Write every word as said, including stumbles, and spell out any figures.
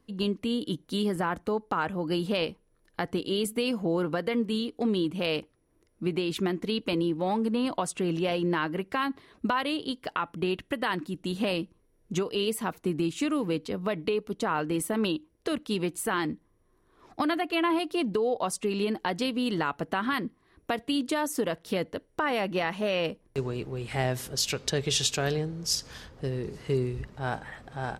ਗਿਣਤੀ ਇੱਕੀ ਹਜ਼ਾਰ ਤੋਂ ਪਾਰ ਹੋ ਗਈ ਹੈ ਅਤੇ ਇਸ ਦੇ ਹੋਰ ਵਧਣ ਦੀ ਉਮੀਦ ਹੈ। ਵਿਦੇਸ਼ ਮੰਤਰੀ ਪੈਨੀ ਵੋਂਗ ਨੇ ਆਸਟ੍ਰੇਲੀਆਈ ਨਾਗਰਿਕਾਂ ਬਾਰੇ ਇੱਕ ਅਪਡੇਟ ਪ੍ਰਦਾਨ ਕੀਤੀ ਹੈ ਜੋ ਇਸ ਹਫ਼ਤੇ ਦੇ ਸ਼ੁਰੂ ਵਿੱਚ ਵੱਡੇ ਭੂਚਾਲ ਦੇ ਸਮੇਂ ਤੁਰਕੀ ਵਿੱਚ ਸਨ। ਉਨ੍ਹਾਂ ਦਾ ਕਹਿਣਾ ਹੈ ਕਿ ਦੋ ਆਸਟ੍ਰੇਲੀਅਨ ਅਜੇ ਵੀ ਲਾਪਤਾ ਹਨ, ਪਰ ਤੀਜਾ ਸੁਰੱਖਿਅਤ ਪਾਇਆ ਗਿਆ ਹੈ। We, we have Turkish Australians who, who uh, uh,